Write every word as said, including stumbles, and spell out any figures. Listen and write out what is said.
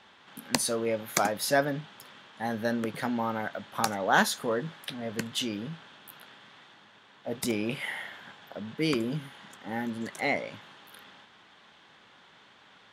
and so we have a five seven, and then we come on our upon our last chord, and we have a G, a D, a B, and an A.